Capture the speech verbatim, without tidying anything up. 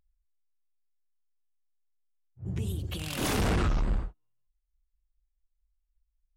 Begin.